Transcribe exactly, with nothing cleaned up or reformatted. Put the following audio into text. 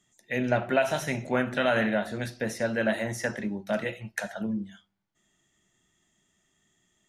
En la plaza se encuentra la Delegación Especial de la Agencia Tributaria en Cataluña.